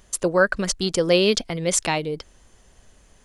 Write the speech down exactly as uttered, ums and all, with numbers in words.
The work must be delayed and misguided.